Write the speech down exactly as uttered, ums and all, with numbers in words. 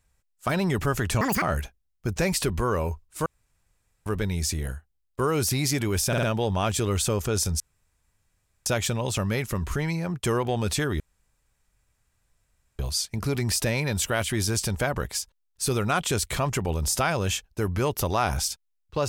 Finding your perfect home is hard, but thanks to Burrow, it's never been easier. Burrow's easy-to-assemble modular sofas and sectionals are made from premium, durable materials, including stain and scratch-resistant fabrics. So they're not just comfortable and stylish, they're built to last. Plus,